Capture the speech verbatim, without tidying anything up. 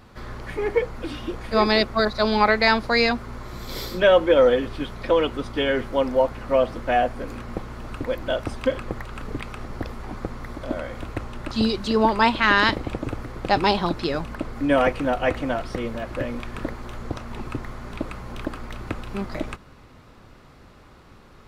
You want me to pour some water down for you? No, I'll be alright. It's just coming up the stairs, one walked across the path and went nuts. Alright. Do you do you want my hat? That might help you. No, I cannot I cannot see in that thing. Okay.